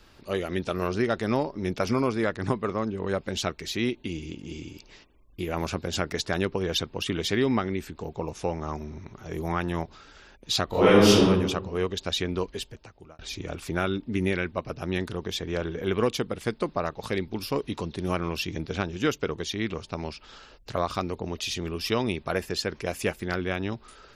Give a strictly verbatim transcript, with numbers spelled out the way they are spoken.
Oiga, mientras nos diga que no, mientras no nos diga que no, perdón, yo voy a pensar que sí y, y, y vamos a pensar que este año podría ser posible. Sería un magnífico colofón a un, a digo, un año Xacobeo, un año Xacobeo que está siendo espectacular. Si al final viniera el Papa también, creo que sería el, el broche perfecto para coger impulso y continuar en los siguientes años. Yo espero que sí, lo estamos trabajando con muchísima ilusión y parece ser que hacia final de año